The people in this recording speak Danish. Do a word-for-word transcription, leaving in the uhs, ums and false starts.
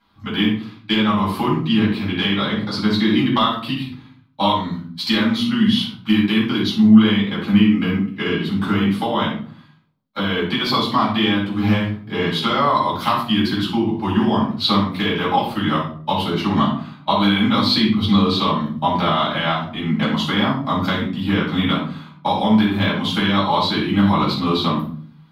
Men det, det er, når du har fundet de her kandidater, ikke? Altså, den skal egentlig bare kigge, om stjernens lys bliver dæmpet en smule af, at planeten den, øh, ligesom kører ind foran. Øh, det, der så er smart, det er, at du kan have øh, større og kraftigere teleskoper på jorden, som kan lave opfølgerobservationer, og blandt andet også se på sådan noget som, om der er en atmosfære omkring de her planeter, og om den her atmosfære også indeholder sådan noget som